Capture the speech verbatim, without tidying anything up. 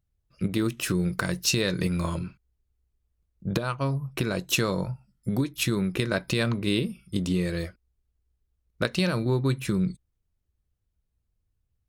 gucung kacel i ngom. Dako ki laco gucung ki latingi i dyere. Latin awobi ocung